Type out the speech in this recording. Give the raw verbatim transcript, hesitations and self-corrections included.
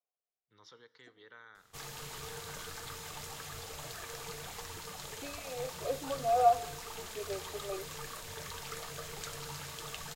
No sabía que hubiera... Sí, es, es muy nueva.